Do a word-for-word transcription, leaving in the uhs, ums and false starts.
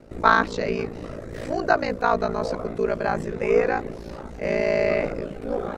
parte aí fundamental da nossa cultura brasileira. É,